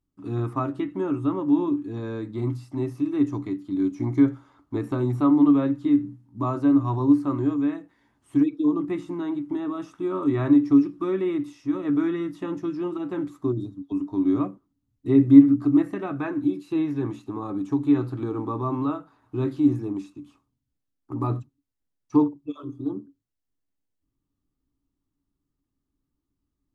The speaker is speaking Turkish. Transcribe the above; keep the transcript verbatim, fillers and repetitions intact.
e, fark etmiyoruz ama bu e, genç nesil de çok etkiliyor. Çünkü mesela insan bunu belki bazen havalı sanıyor ve sürekli onun peşinden gitmeye başlıyor. Yani çocuk böyle yetişiyor. E böyle yetişen çocuğun zaten psikolojisi bozuk oluyor. E, bir mesela ben ilk şey izlemiştim abi. Çok iyi hatırlıyorum. Babamla Rocky izlemiştik. Bak, çok güzel bir film.